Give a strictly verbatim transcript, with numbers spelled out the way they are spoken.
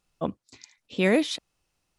Hirsch